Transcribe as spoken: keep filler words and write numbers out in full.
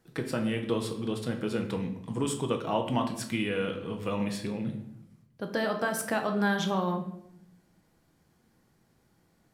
keď sa niekto dostane prezidentom v Rusku, tak automaticky je veľmi silný. Toto je otázka od nášho